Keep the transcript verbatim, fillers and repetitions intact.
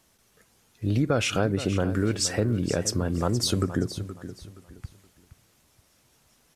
Lieber schreibe ich in mein blödes Handy, als meinen Mann zu beglücken.